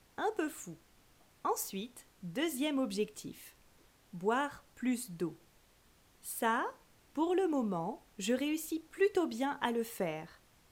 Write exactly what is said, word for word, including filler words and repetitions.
Un peu fou. Ensuite, deuxième objectif. Boire plus d'eau. Ça, pour le moment, je réussis plutôt bien à le faire.